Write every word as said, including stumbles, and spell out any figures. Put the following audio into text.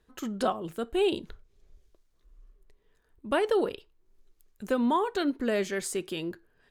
to dull the pain. By the way, the modern pleasure-seeking